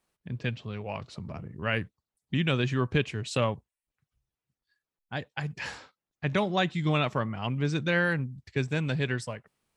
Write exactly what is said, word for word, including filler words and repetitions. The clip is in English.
intentionally walk somebody, right? You know this, you were a pitcher. So I, I, I don't like you going out for a mound visit there, and because then the hitter's like,